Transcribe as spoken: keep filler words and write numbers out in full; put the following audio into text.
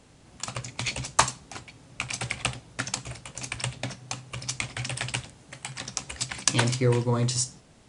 And here we're going to